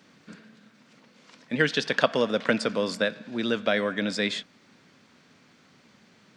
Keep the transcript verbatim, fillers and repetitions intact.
And here's just a couple of the principles that we live by organization.